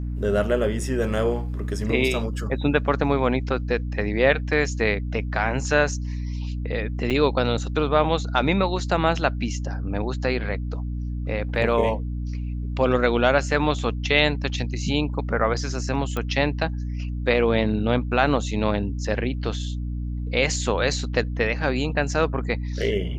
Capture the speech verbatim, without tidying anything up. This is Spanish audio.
de darle a la bici de nuevo, porque sí me sí, gusta mucho. Es un deporte muy bonito, te, te diviertes, te, te cansas. Eh, te digo, cuando nosotros vamos, a mí me gusta más la pista, me gusta ir recto, eh, pero okay. Por lo regular hacemos ochenta, ochenta y cinco, pero a veces hacemos ochenta, pero en, no en plano, sino en cerritos. Eso, eso te, te deja bien cansado porque sí.